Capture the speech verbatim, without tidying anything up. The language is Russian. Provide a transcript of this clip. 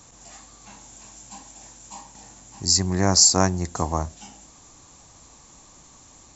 земля санникова